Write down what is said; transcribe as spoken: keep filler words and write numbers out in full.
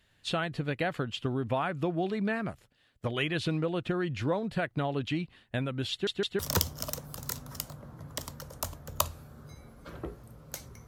scientific efforts to revive the woolly mammoth, the latest in military drone technology, and the mysterious...